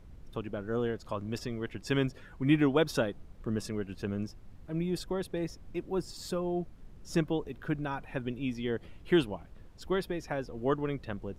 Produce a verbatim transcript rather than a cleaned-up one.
I told you about it earlier. It's called Missing Richard Simmons. We needed a website for Missing Richard Simmons. I'm going to use Squarespace. It was so simple. It could not have been easier. Here's why. Squarespace has award-winning templates